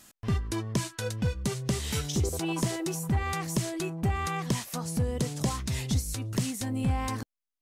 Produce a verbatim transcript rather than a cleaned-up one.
Je suis un mystère solitaire, la force de Troie, je suis prisonnière.